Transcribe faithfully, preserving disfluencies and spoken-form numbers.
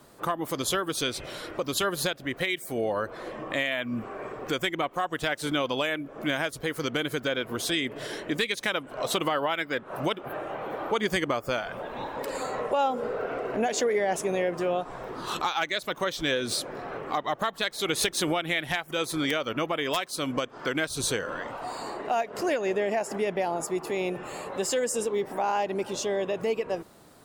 Carmel for the services, but the services have to be paid for. And the thing about property taxes, no, the land you know, has to pay for the benefit that it received. You think it's kind of sort of ironic that what what do you think about that? Well, I'm not sure what you're asking there, Abdul. I, I guess my question is, our, our property taxes sort of six in one hand, half a dozen in the other. Nobody likes them, but they're necessary. Uh, clearly, there has to be a balance between the services that we provide and making sure that they get the